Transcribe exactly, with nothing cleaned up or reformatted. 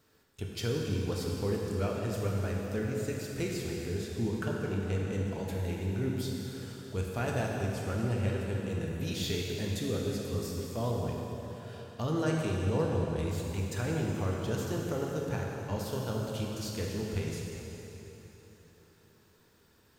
Kipchoge was supported throughout his run by thirty-six pacemakers who accompanied him in alternating groups, with five athletes running ahead of him in a V-shape and two others closely following. Unlike a normal race, a timing car just in front of the pack also helped keep the scheduled pace